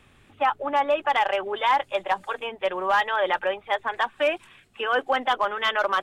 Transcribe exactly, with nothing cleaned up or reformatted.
sea una ley para regular el transporte interurbano de la provincia de Santa Fe, que hoy cuenta con una normativa